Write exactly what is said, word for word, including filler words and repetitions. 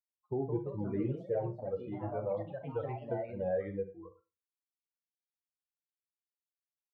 So wird zum Lebensherrn seiner Gegend ernannt und errichtet eine eigene Burg.